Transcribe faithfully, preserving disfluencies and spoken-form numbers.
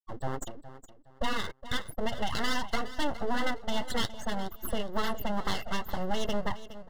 Yeah, absolutely. And I, I think one of the attractions to writing about this and reading books